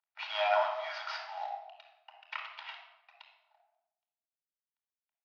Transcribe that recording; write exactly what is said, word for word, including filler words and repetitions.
piano and music school.